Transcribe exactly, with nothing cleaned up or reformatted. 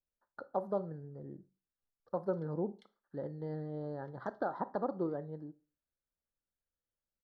افضل من ال... افضل من الهروب. لان يعني حتى حتى برضو يعني